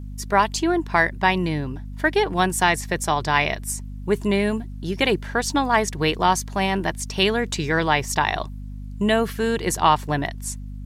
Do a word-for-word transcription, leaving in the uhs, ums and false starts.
It's brought to you in part by Noom. Forget one-size-fits-all diets. With Noom, you get a personalized weight loss plan that's tailored to your lifestyle. No food is off limits.